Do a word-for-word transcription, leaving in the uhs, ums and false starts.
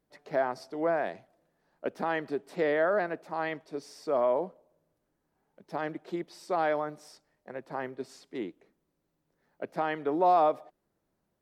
to cast away, a time to tear and a time to sow, a time to keep silence and a time to speak, a time to love